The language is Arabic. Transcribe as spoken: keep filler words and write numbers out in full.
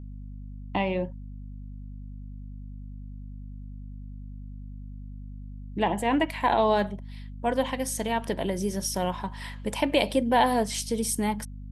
ايوه. لا انت عندك حق، هو ال- برضه الحاجة السريعة بتبقى لذيذة الصراحة. بتحبي اكيد بقى تشتري سناكس